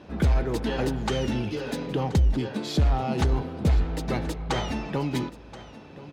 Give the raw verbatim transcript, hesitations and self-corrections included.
Gado, are you ready? Don't be shy, yo. Rap, rap, rap, don't be